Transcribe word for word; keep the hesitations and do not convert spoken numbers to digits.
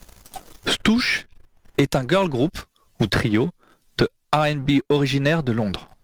Stoosh est un girl group ou trio de R and B originaire de Londres.